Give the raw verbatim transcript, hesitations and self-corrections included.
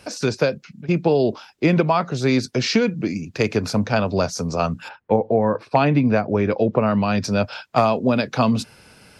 justice that people in democracies should be taking some kind of lessons on, or, or finding that way to open our minds enough uh, when it comes